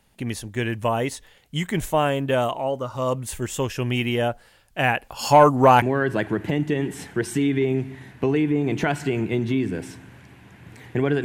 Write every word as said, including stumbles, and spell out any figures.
give me some good advice. You can find uh, all the hubs for social media at Hard Rock. Words like repentance, receiving, believing, and trusting in Jesus. And what does it